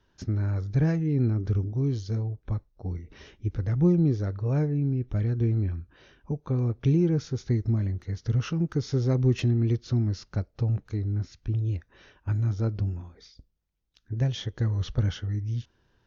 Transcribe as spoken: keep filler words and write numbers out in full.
на здравие, на другой за упокой. И под обоими заглавиями по ряду имен. Около клироса стоит маленькая старушонка с озабоченным лицом и с котомкой на спине. Она задумалась. Дальше кого, спрашивает Дичь?